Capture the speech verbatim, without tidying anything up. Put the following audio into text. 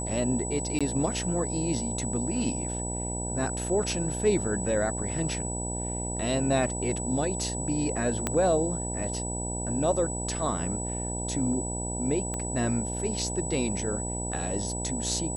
and it is much more easy to believe that fortune favored their apprehension, and that it might be as well at another time to make them face the danger as to seek